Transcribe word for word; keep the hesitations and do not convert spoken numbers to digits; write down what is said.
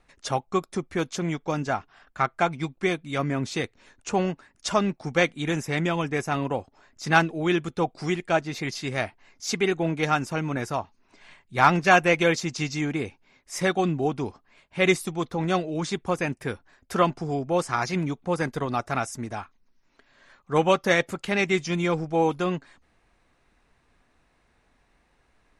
적극 투표층 유권자 각각 육백여 명씩 총 천구백칠십삼 명을 대상으로 지난 오일부터 구일까지 실시해 십일 공개한 설문에서 양자 대결 시 지지율이 세 곳 모두 해리스 부통령 오십 퍼센트, 트럼프 후보 사십육 퍼센트로 나타났습니다. 로버트 F 케네디 주니어 후보 등